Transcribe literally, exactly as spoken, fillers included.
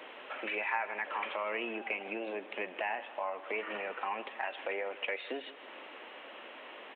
If you have an account already, you can use it with that or create a new account as per your choices.